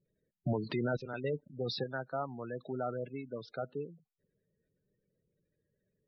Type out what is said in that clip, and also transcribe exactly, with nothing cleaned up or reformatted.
Multinazionalek dozenaka molekula berri dauzkate.